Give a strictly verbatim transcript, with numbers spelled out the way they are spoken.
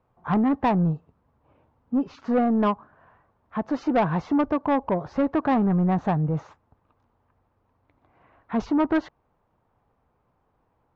あなたにに出演の初芝橋本高校生徒会の皆さんです。橋本